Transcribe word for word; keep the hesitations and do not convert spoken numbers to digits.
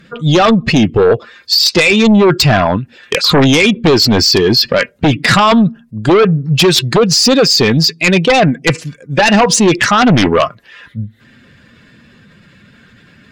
young people stay in your town, yes. create businesses, right. become good, just good citizens. And again, if that helps the economy run.